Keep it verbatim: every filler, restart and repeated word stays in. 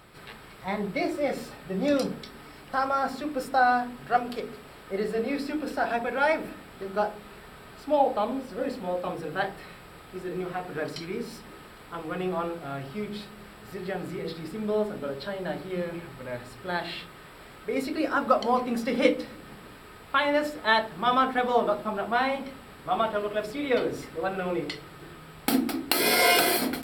And this is the new Tama Superstar drum kit. It is a new Superstar hyperdrive. They've got small thumbs, very small thumbs in fact. These are the new hyperdrive series. I'm running on uh, huge Zildjian Z H D cymbals. I've got a China here, I've got a Splash. Basically, I've got more things to hit. Find us at mama treble dot com dot my, Mama Treble Clef Studios, the one and only.